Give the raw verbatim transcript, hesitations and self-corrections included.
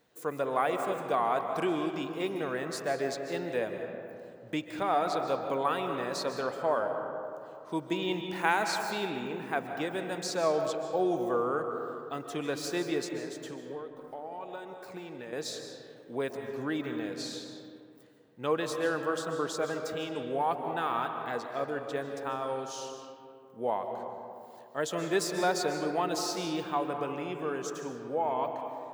from the life of God through the ignorance that is in them, because of the blindness of their heart, who being past feeling have given themselves over unto lasciviousness, to work all uncleanness with greediness. Notice there in verse number seventeen, walk not as other Gentiles walk. All right, so in this lesson, we want to see how the believer is to walk